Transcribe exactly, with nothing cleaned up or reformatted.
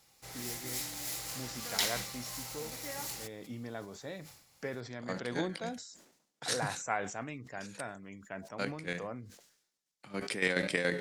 musical, artístico, eh, y me la gocé. Pero si me okay, preguntas, okay. la salsa me encanta, me encanta un okay. montón. Ok, ok, ok.